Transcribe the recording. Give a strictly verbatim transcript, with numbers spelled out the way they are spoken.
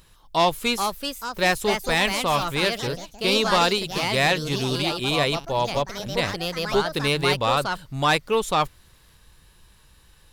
office त्रै सौ पैंह्ठ सॉफ्टवेयर च केईं बारी इक गैर-जरूरी एआई पॉपअप कन्नै भुगतने दे बाद माइक्रोसाफ्ट